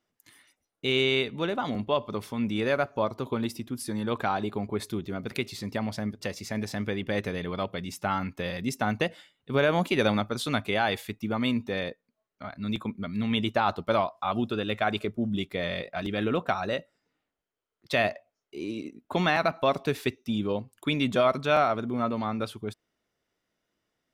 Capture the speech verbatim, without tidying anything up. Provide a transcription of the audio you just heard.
E volevamo un po' approfondire il rapporto con le istituzioni locali, con quest'ultima, perché ci sentiamo sempre, cioè si sente sempre ripetere l'Europa è distante, è distante, e volevamo chiedere a una persona che ha effettivamente, non dico non militato, però ha avuto delle cariche pubbliche a livello locale, cioè com'è il rapporto effettivo. Quindi Giorgia avrebbe una domanda su questo.